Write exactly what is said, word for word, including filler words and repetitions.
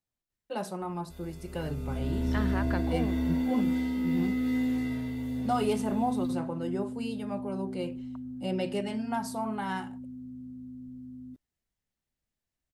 La zona más turística del país, Ajá, en Cancún. Cancún. Ujú. No, y es hermoso, o sea, cuando yo fui, yo me acuerdo que eh, me quedé en una zona